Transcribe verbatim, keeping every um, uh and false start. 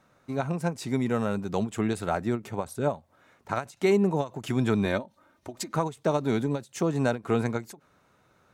이가 항상 지금 일어나는데 너무 졸려서 라디오를 켜봤어요. 다 같이 깨 있는 것 같고 기분 좋네요. 복직하고 싶다가도 요즘같이 추워진 날은 그런 생각이 쏙